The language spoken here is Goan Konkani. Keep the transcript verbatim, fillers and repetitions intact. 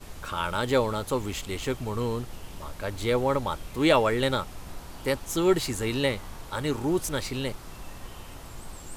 खाणा जेवणाचो विश्लेशक म्हुणून म्हाका जेवण मात्तूय आवडलें ना. तें चड शिजयल्लें आनी रूच नाशिल्लें.